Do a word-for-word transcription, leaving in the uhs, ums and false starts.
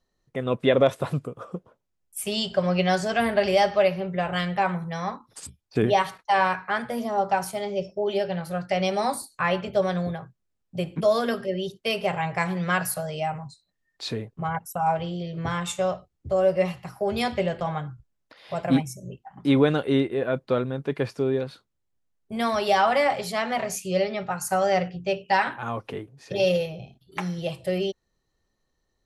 que no pierdas tanto. Sí, como que nosotros en realidad, por ejemplo, arrancamos, ¿no? Y Sí. hasta antes de las vacaciones de julio que nosotros tenemos, ahí te toman uno, de todo lo que viste que arrancás en marzo, digamos. Sí. Marzo, abril, mayo, todo lo que ves hasta junio te lo toman. Cuatro Y, meses, y digamos. bueno, ¿y eh, actualmente qué estudias? No, y ahora ya me recibí el año pasado de arquitecta, Ah, ok, sí. eh, y estoy